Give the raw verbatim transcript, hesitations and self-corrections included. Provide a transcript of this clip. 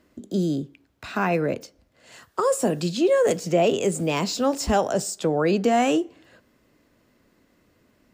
E, pirate. Also, did you know that today is National Tell a Story Day?